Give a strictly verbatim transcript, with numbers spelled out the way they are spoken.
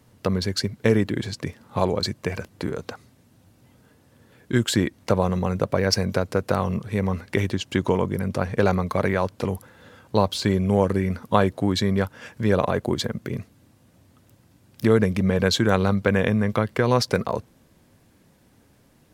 saavuttamiseksi erityisesti haluaisit tehdä työtä? Yksi tavanomainen tapa jäsentää tätä on hieman kehityspsykologinen tai elämänkaarijaottelu lapsiin, nuoriin, aikuisiin ja vielä aikuisempiin. Joidenkin meidän sydän lämpenee ennen kaikkea lasten auttamista.